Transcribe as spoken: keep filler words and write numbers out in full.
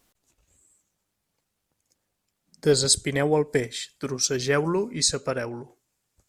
Desespineu el peix, trossegeu-lo i separeu-lo.